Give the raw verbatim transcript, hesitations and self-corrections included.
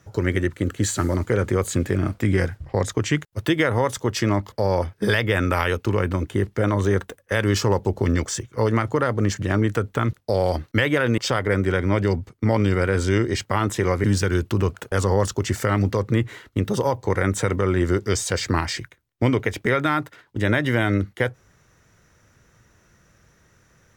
akkor még egyébként kis számban a keleti hadszintéren a Tiger harckocsik. A Tiger harckocsinak a legendája tulajdonképpen azért erős alapokon nyugszik. Ahogy már korábban is ugye említettem, a megjelenítságrendileg nagyobb manőverező és páncéllal tűzerőt tudott ez a harckocsi felmutatni, mint az akkor rendszerben lévő összes másik. Mondok egy példát, ugye negyvenkettő